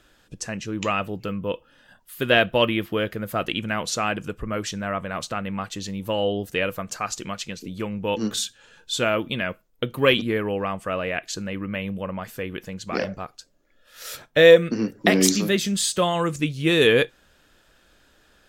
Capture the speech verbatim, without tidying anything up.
potentially rivaled them, but for their body of work and the fact that even outside of the promotion, they're having outstanding matches in Evolve. They had a fantastic match against the Young Bucks. Mm. So, you know, a great year all round for L A X, and they remain one of my favourite things about yeah. Impact. Um, mm-hmm. X Division Star of the Year.